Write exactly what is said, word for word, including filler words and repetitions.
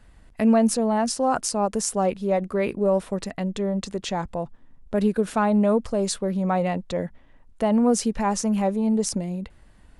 And when Sir Launcelot saw this light, he had great will for to enter into the chapel, but he could find no place where he might enter. Then was he passing heavy and dismayed.